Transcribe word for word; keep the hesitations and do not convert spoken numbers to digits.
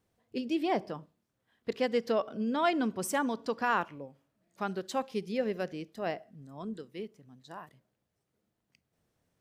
il divieto, perché ha detto noi non possiamo toccarlo, quando ciò che Dio aveva detto è non dovete mangiare.